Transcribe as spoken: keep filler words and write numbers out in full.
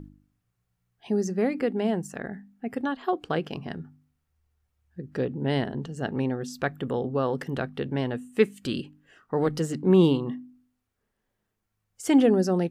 "He was a very good man, sir. I could not help liking him." "A good man? Does that mean a respectable, well-conducted man of fifty? Or what does it mean?" St. John was only